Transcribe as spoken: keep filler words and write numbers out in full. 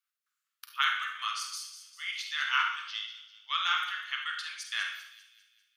Hybrid musks reached their apogee well after Pemberton's death.